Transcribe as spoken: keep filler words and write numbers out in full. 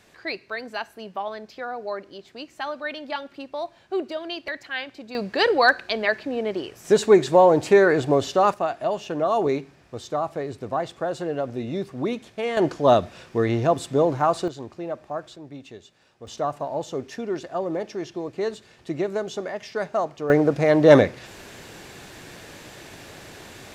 Creek brings us the Volunteer Award each week, celebrating young people who donate their time to do good work in their communities. This week's volunteer is Mustafa El-Shanawi. Mustafa is the vice president of the Youth We Can Club, where he helps build houses and clean up parks and beaches. Mustafa also tutors elementary school kids to give them some extra help during the pandemic.